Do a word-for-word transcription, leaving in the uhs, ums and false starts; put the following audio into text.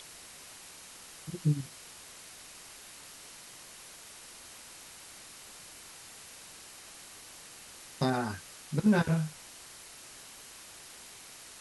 Mhm. Nah, benar.